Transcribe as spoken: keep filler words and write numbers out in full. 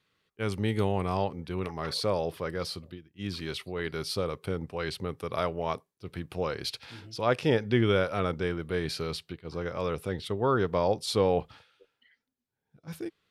As me going out and doing it myself, I guess it'd be the easiest way to set a pin placement that I want to be placed. Mhm. So I can't do that on a daily basis because I got other things to worry about. So I think